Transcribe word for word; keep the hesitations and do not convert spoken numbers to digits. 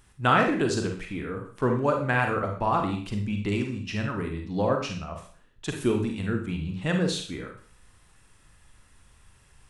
Neither does it appear from what matter a body can be daily generated large enough to fill the intervening hemisphere.